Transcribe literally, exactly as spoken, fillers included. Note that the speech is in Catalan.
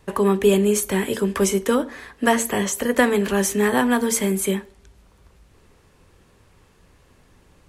Com a pianista i compositor, va estar estretament relacionada amb la docència.